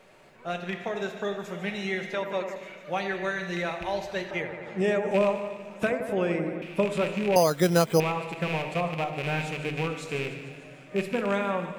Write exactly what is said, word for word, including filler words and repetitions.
Uh, to be part of this program for many years. Tell folks why you're wearing the uh, All-State gear. Yeah, well, thankfully, folks like you all are good enough to allow us to come on and talk about the National Good Works Day. It's been around